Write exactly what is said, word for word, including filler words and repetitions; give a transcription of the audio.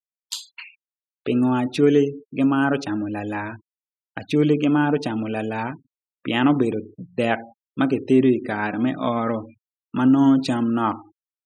Piŋo acholi gimaro camo lala? Acholi gimaro camo lala pien obedo dek ma kitedo i kare me oro ma nwongo cam nok.